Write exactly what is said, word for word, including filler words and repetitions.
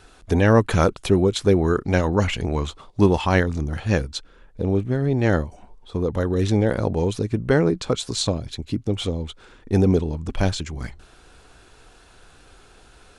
The narrow cut through which they were now rushing was little higher than their heads, and was very narrow, so that by raising their elbows they could barely touch the sides and keep themselves in the middle of the passageway.